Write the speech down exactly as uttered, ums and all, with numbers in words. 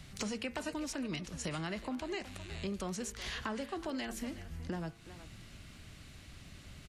Entonces, ¿qué pasa con los alimentos? Se van a descomponer. Entonces, al descomponerse, la bacteria